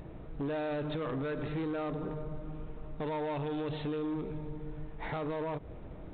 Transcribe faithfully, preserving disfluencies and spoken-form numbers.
لا تعبد في الأرض. رواه مسلم. حضره